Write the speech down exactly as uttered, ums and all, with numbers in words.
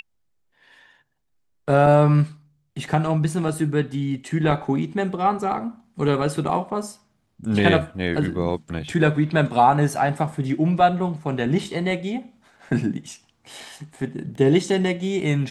Ähm, Ich kann auch ein bisschen was über die Thylakoidmembran sagen. Oder weißt du da auch was? Ich kann Nee, da, nee, also überhaupt nicht. Thylakoidmembran ist einfach für die Umwandlung von der Lichtenergie, Licht, für der Lichtenergie in